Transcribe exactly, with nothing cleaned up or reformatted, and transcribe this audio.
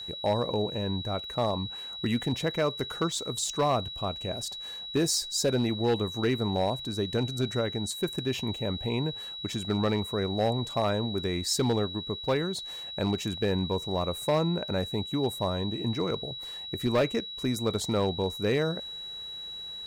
R O N dot com, where you can check out the Curse of Strahd podcast. This, set in the world of Ravenloft, is a Dungeons and Dragons fifth edition campaign, which has been running for a long time with a similar group of players, and which has been both a lot of fun, and I think you will find enjoyable. If you like it, please let us know both there